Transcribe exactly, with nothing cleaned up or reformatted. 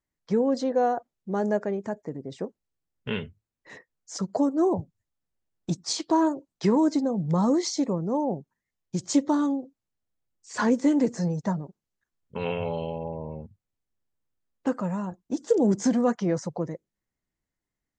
行事が真ん中に立ってるでしょ？うん。そこの一番、行事の真後ろの一番最前列にいたの。おー。だから、いつも映るわけよ、そこで。